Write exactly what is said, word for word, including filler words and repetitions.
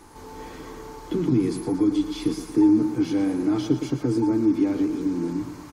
Trudno jest pogodzić się z tym, że nasze przekazywanie wiary innym